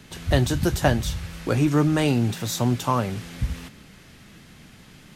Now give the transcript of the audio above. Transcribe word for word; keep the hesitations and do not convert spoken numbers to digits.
entered the tent, where he remained for some time.